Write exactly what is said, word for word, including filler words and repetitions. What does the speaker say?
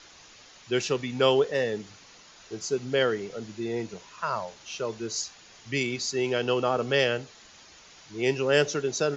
there shall be no end. Then said Mary unto the angel, How shall this be, seeing I know not a man? And the angel answered and said